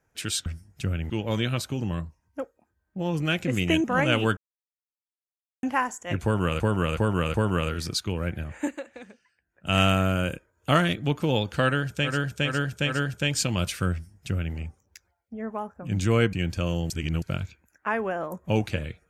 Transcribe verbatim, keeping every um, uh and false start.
Just joining school. Oh, you don't have school tomorrow? Nope. Well, isn't that convenient? Well, that worked. Fantastic. Your poor brother, poor brother, poor brother, poor brother is at school right now. uh, all right. Well, cool. Carter, thanks, Carter, thanks, Carter, thanks, Carter, thanks so much for joining me. You're welcome. Enjoy you until they get notes back. I will. Okay.